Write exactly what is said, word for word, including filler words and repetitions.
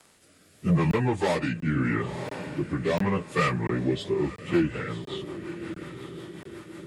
In the Limavady area, the predominant family was the O'Cahans.